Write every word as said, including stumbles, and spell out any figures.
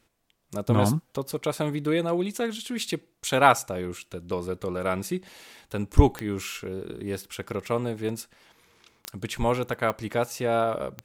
Natomiast no. to, co czasem widuję na ulicach, rzeczywiście przerasta już tę dozę tolerancji. Ten próg już jest przekroczony, więc być może taka aplikacja